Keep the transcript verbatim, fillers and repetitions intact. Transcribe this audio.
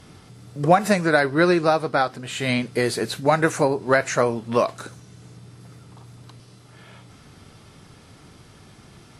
One thing that I really love about the machine is its wonderful retro look.